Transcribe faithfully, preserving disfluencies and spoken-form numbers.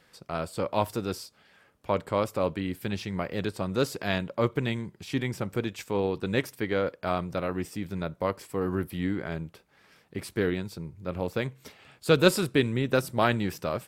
Uh, so after this podcast, I'll be finishing my edits on this and opening, shooting some footage for the next figure um, that I received in that box for a review and experience and that whole thing. So this has been me. That's my new stuff.